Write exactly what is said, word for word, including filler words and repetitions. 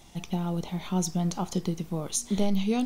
like that with her husband after the divorce. Then Hyun